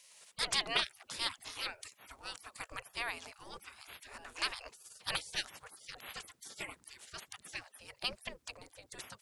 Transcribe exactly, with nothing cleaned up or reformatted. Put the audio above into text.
He did not appear to him that the world could materially alter his turn of living, and his health was such that its character first facility and ancient dignity to